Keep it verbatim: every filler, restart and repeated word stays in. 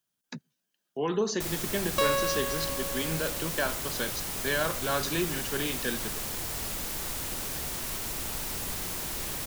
Although significant differences exist between the two character sets, they are largely mutually intelligible.